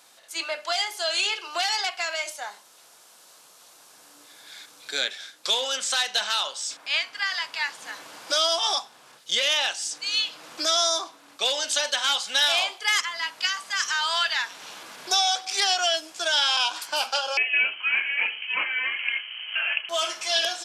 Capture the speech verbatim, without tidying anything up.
Si me puedes oír, mueve la cabeza. Good. Go inside the house. Entra a la casa. No. Yes. Sí. No. Go inside the house now. Entra a la casa ahora. No quiero entrar. ¿Por qué?